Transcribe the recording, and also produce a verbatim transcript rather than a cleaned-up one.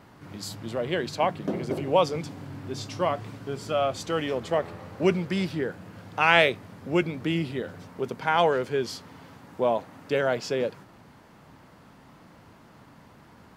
He's, he's right here, he's talking, because if he wasn't, this truck, this uh, sturdy old truck, wouldn't be here. I wouldn't be here with the power of his, well, dare I say it,